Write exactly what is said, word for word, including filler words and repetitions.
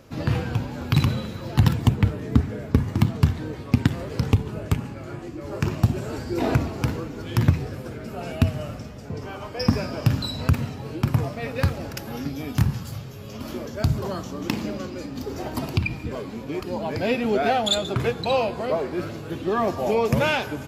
I made it with that one. That was a big ball, bro. Bro, this is the girl ball. No, it's not.